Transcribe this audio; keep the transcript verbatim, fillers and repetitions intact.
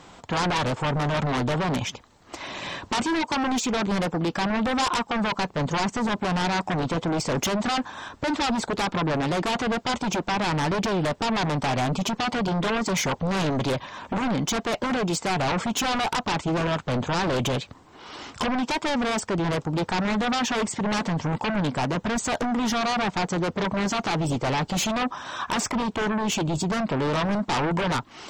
Toada reformelor moldovenești. Partidul Comuniștilor din Republica Moldova a convocat pentru astăzi o plenară a Comitetului său central pentru a discuta probleme legate de participarea în alegerile parlamentare anticipate din douăzeci și opt noiembrie. Luni începe înregistrarea oficială a partidelor pentru alegeri. Comunitatea evreiască din Republica Moldova și-a exprimat într-un comunicat de presă îngrijorarea față de prognozata vizită la Chișinău a scriitorului și dizidentului român Paul Gona.